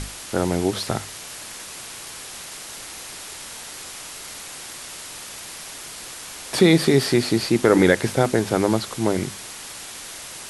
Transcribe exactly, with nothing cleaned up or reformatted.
pero me gusta. Sí, sí, sí, sí, sí, pero mira que estaba pensando más como en,